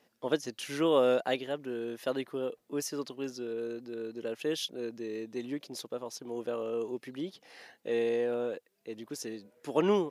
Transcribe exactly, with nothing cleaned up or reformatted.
En fait, c'est toujours euh, agréable de faire découvrir aux ces entreprises de, de, de la Flèche euh, des, des lieux qui ne sont pas forcément ouverts euh, au public. Et, euh, et du coup, c'est pour nous